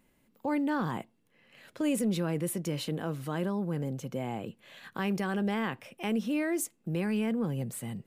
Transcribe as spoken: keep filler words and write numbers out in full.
Or not. Please enjoy this edition of Vital Women Today. I'm Donna Mack, and here's Marianne Williamson.